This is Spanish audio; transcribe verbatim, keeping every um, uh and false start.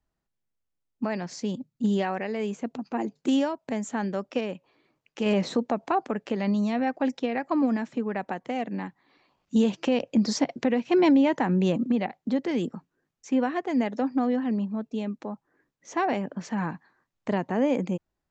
Bueno, sí, y ahora le dice papá al tío pensando que, que es su papá, porque la niña ve a cualquiera como una figura paterna. Y es que, entonces, pero es que mi amiga también, mira, yo te digo, si vas a tener dos novios al mismo tiempo, ¿sabes? O sea, trata de, de